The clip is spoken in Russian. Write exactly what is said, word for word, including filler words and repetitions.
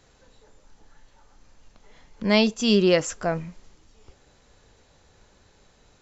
найти резко